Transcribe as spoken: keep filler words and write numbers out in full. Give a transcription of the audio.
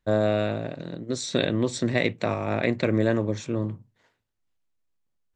آه، نص النص نهائي بتاع انتر ميلان وبرشلونة.